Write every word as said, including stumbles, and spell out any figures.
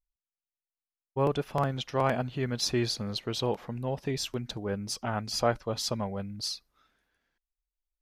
Well-defined dry and humid seasons result from northeast winter winds and southwest summer winds.